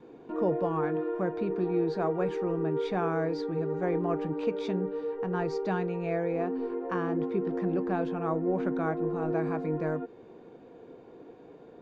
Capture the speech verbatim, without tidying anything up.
barn where people use our wet room and showers. We have a very modern kitchen, a nice dining area, and people can look out on our water garden while they're having their